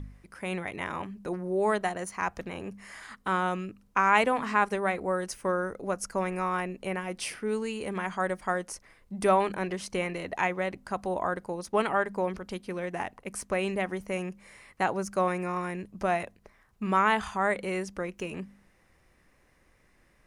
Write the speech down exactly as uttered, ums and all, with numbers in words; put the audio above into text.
Ukraine right now, the war that is happening. Um, I don't have the right words for what's going on, and I truly, in my heart of hearts, don't understand it. I read a couple articles, one article in particular that explained everything that was going on, but my heart is breaking.